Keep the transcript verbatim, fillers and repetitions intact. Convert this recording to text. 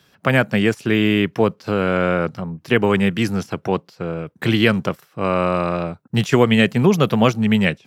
Понятно, если под э, там, требования бизнеса, под э, клиентов э, ничего менять не нужно, то можно не менять.